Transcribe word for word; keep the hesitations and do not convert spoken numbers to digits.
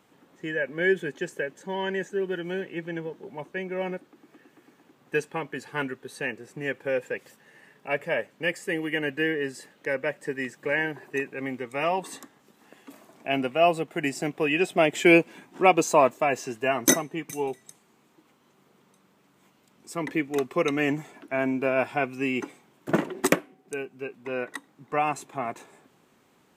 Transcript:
See, that moves with just that tiniest little bit of movement. Even if I put my finger on it, this pump is one hundred percent. It's near perfect. Okay, next thing we're going to do is go back to these gland, the, I mean the valves. And the valves are pretty simple. You just make sure rubber side faces down. Some people will, some people will put them in and uh, have the, the the the brass part